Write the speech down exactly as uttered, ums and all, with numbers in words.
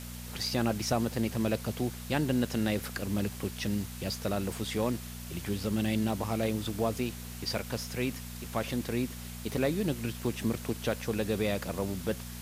ክርስቲያን አዲስ ዓመትን የተመለከቱ የአንድነትና የፍቅር መልእክቶችን ያስተላልፉ ሲሆን የልጆች ዘመናዊና ባህላዊ ውዝዋዜ፣ የሰርከስ ትርኢት፣ የፋሽን ትርኢት፣ የተለያዩ ንግድ ድርጅቶች ምርቶቻቸውን ለገበያ ያቀረቡበት